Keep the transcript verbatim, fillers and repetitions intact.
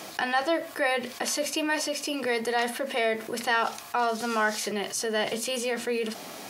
another grid, a sixteen by sixteen grid that I've prepared without all of the marks in it so that it's easier for you to